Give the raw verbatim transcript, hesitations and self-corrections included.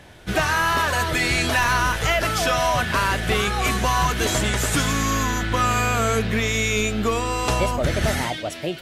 Darating na eleksyon, ating iboto si Super Gringo. This political ad was paid